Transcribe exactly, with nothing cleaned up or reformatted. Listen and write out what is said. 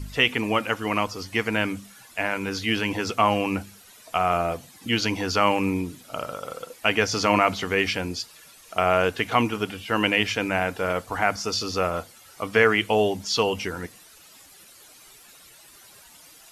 taken what everyone else has given him and is using his own, uh, using his own, uh, I guess, his own observations uh, to come to the determination that uh, perhaps this is a, a very old soldier.